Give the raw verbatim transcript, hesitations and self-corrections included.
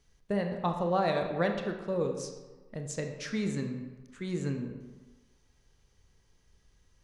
Then Athaliah rent her clothes and said, "Treason, treason."